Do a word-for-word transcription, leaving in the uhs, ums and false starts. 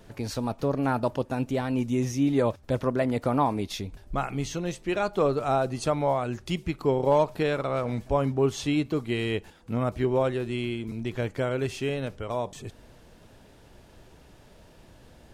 Perché insomma torna dopo tanti anni di esilio per problemi economici. Ma mi sono ispirato a, diciamo, al tipico rocker un po' imbolsito che non ha più voglia di, di calcare le scene, però